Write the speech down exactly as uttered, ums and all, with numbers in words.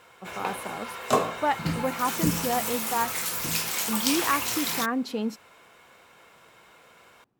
of ourselves. But what happens here is that we actually can change